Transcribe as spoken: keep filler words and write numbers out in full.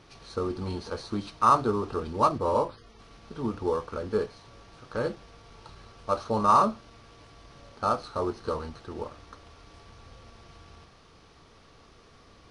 So it means I switch arm the router in one box, it would work like this, okay? But for now, that's how it's going to work.